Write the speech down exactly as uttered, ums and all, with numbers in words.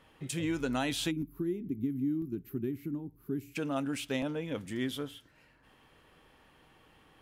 to you the Nicene Creed to give you the traditional Christian understanding of Jesus?